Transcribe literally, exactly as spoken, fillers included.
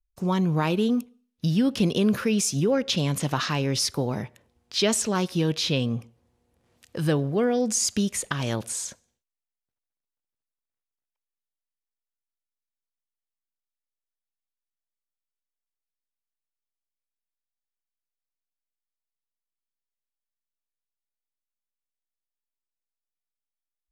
One writing, you can increase your chance of a higher score, just like Yo Ching. The world speaks I E L T S.